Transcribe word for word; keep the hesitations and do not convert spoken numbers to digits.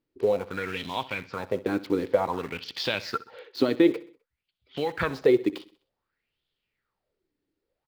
point of the Notre Dame offense, and I think that's where they found a little bit of success. So, so I think for Penn State, the